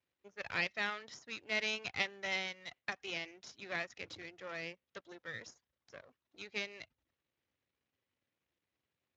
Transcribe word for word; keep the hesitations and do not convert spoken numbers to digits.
things that I found sweet netting, and then at the end, you guys get to enjoy the bloopers. So you can